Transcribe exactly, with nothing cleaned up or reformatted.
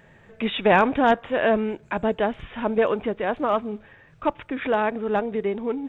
geschwärmt hat. Ähm, aber das haben wir uns jetzt erstmal auf den Kopf geschlagen, solange wir den Hunden